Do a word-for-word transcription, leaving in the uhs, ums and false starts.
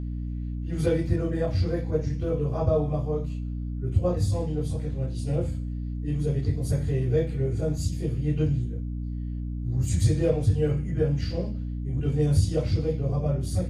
Il vous avait été nommé archevêque coadjuteur de Rabat au Maroc le trois décembre mille neuf cent quatre-vingt-dix-neuf et vous avez été consacré évêque le vingt-six février deux mille. Vous succédez à Monseigneur Hubert Michon et vous devenez ainsi archevêque de Rabat le cinq